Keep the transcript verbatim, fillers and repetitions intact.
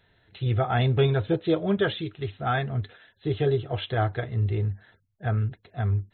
einbringen. Das wird sehr unterschiedlich sein und sicherlich auch stärker in den ähm, ähm,